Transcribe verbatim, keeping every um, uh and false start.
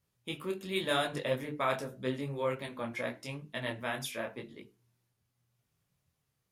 He quickly learned every part of building work and contracting, and advanced rapidly.